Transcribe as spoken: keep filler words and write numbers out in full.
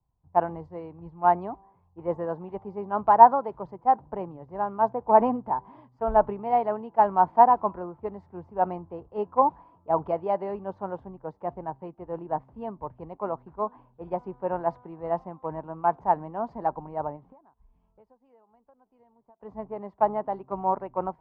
en ese mismo año, y desde dos mil dieciséis no han parado de cosechar premios, llevan más de cuarenta. Son la primera y la única almazara con producción exclusivamente eco, y aunque a día de hoy no son los únicos que hacen aceite de oliva cien por cien ecológico, ellas sí fueron las primeras en ponerlo en marcha, al menos en la Comunidad Valenciana. Eso sí, de momento no tienen mucha presencia en España, tal y como reconoce